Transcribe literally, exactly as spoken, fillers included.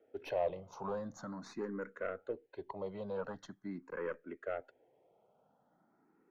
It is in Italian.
sociali influenzano sia il mercato che come viene recepita e applicata